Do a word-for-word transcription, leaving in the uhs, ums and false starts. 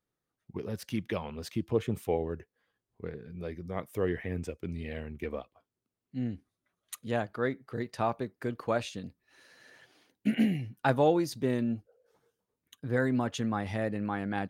let's keep going. Let's keep pushing forward. Like, not throw your hands up in the air and give up. Mm. Yeah. Great, great topic. Good question. I've always been very much in my head, in my imagination,